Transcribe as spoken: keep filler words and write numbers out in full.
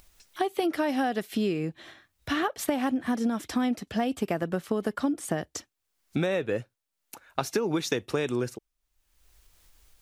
I think I heard a few. Perhaps they hadn't had enough time to play together before the concert. Maybe. I still wish they'd played a little.